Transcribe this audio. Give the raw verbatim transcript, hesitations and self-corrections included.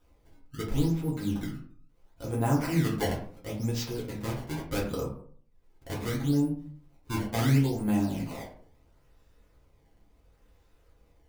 The painful duty of announcing the death of Mister Augustus Bedloe, a gentleman whose honorable manner